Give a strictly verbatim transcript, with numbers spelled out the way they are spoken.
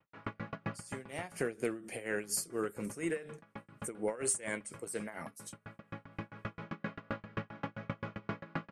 Soon after the repairs were completed, the war's end was announced.